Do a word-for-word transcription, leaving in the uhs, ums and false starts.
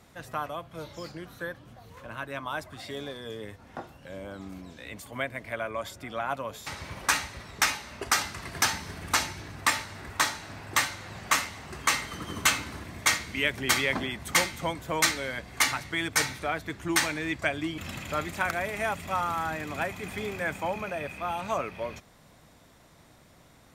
Jeg starter op på et nyt sæt. Han har det her meget specielle øh, øh, instrument, han kalder Los Stilados. Virkelig, virkelig tung, tung, tung. Øh, har spillet på de største klubber nede i Berlin. Så vi tager af her fra en rigtig fin øh, formiddag fra Holborg.